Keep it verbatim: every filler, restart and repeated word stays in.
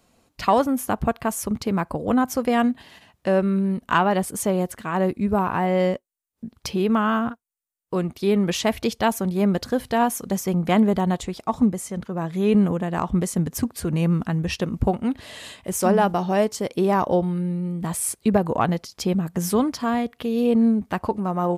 tausendster Podcast zum Thema Corona zu werden. Ähm, aber das ist ja jetzt gerade überall Thema und jeden beschäftigt das und jeden betrifft das. Und deswegen werden wir da natürlich auch ein bisschen drüber reden oder da auch ein bisschen Bezug zu nehmen an bestimmten Punkten. Es soll mhm. aber heute eher um das übergeordnete Thema Gesundheit gehen. Da gucken wir mal,